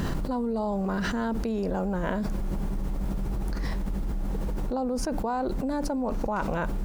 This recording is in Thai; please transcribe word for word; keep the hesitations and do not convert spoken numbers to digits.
เราลองมาห้าปีแล้วนะเรารู้สึกว่าน่าจะหมดหวังอะ